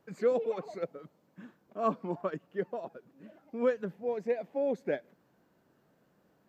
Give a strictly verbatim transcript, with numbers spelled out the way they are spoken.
It's awesome. Oh my God. What the, what's it, a four step?